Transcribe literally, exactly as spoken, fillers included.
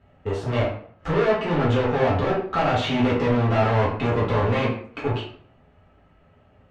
ですね、プロ野球の情報はどっから仕入れてるんだろうっていうことをね、お聞き